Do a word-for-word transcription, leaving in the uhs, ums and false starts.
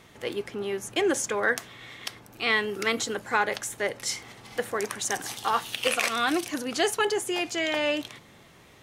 that you can use in the store and mention the products that the forty percent off is on, because we just went to C H A